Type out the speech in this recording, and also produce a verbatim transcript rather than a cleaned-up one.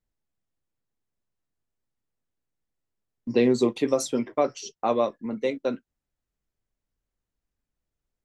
Und denke so, okay, was für ein Quatsch. Aber man denkt dann,